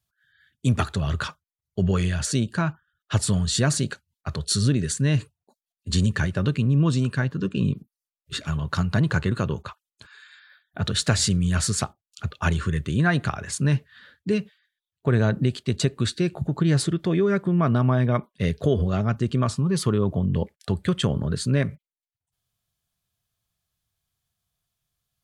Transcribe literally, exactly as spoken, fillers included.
インパクトがあるか、覚えやすいか、発音しやすいか、あと綴りですね。字に書いたときに、文字に書いたときに、あの、簡単に書けるかどうか。あと、親しみやすさ。あと、ありふれていないかですね。で、これができてチェックして、ここクリアすると、ようやく、まあ、名前が、えー、候補が上がっていきますので、それを今度、特許庁のですね、